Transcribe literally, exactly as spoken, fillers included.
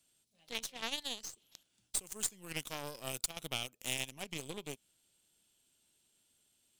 Thanks for having us. So first thing we're going to call uh, talk about, and it might be a little bit